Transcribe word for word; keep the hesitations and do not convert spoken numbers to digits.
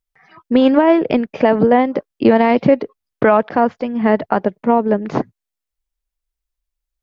Meanwhile, in Cleveland, United Broadcasting had other problems.